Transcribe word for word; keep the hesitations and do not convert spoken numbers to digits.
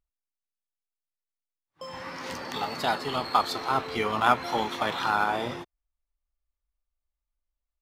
หลังจากที่เราปรับสภาพผิวนะครับโคมไฟท้าย